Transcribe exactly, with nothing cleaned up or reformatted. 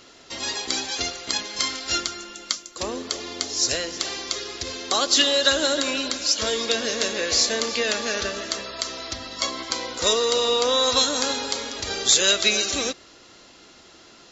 Cose acırani sange sengere kova jabitu